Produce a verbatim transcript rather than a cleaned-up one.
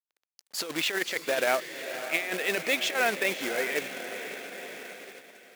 So be sure to check that out. And, and a big shout out and thank you. I, I,